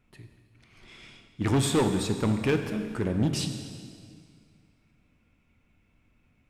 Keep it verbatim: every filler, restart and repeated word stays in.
Il ressort de cette enquête que la mixité